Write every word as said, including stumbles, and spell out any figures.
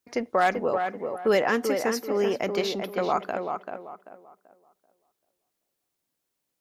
Brad Wilk, who had unsuccessfully auditioned for lockup.